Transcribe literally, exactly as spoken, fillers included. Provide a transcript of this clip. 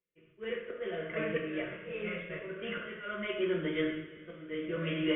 El puerto de la alcaicería. Eso, por Pico de Palomeque, donde yo, donde yo me divertí.